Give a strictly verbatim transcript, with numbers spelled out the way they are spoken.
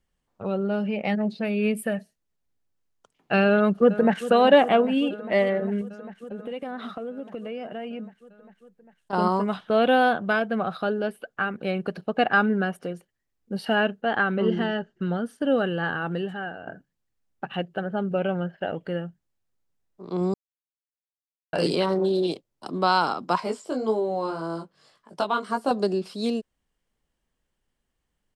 والله انا كويسه. أه كنت محتاره قوي. أم، قلت لك انا هخلص الكليه قريب. كنت اه. محتاره بعد ما اخلص أعم... يعني كنت بفكر اعمل ماسترز. مش عارفه مم. اعملها في مصر ولا اعملها في حته مثلا بره مصر او كده. مم. رأيك؟ يعني ب- بحس انه آه، طبعا حسب الفيل